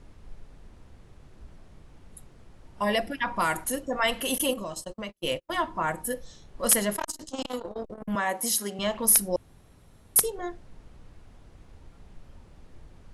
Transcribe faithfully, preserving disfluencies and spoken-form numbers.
Olha, põe à parte também, e quem gosta, como é que é? Põe à parte, ou seja, faz aqui uma tigelinha com cebola em cima.